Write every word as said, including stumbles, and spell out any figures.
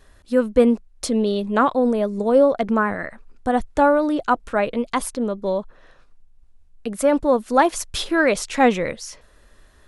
You have been to me not only a loyal admirer, but a thoroughly upright and estimable example of life's purest treasures.